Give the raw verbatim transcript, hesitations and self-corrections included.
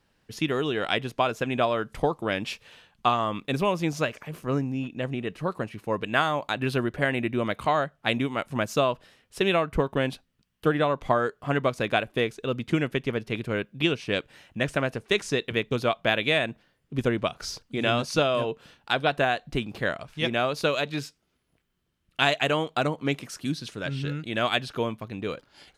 receipt earlier, I just bought a seventy dollars torque wrench. Um, and it's one of those things like I've really need, never needed a torque wrench before, but now I, there's a repair I need to do on my car. I can do it my, for myself. seventy dollars torque wrench, thirty dollars part, one hundred bucks I got it fixed. It'll be two hundred fifty dollars if I take it to a dealership. Next time I have to fix it, if it goes out bad again, it'll be thirty bucks, you know? Mm-hmm. So yep. I've got that taken care of, yep. you know? So I just, I, I don't, I don't make excuses for that mm-hmm. shit. You know, I just go and fucking do it.